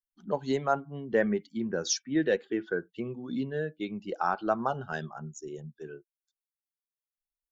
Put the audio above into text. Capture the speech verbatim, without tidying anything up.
noch jemanden, der mit ihm das Spiel der Krefeld Pinguine gegen die Adler Mannheim ansehen will.